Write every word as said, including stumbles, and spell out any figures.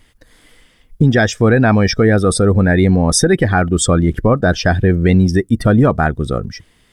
این جشنواره نمایشگاهی از آثار هنری معاصره که هر دو سال یک بار در شهر ونیز ایتالیا برگزار میشه.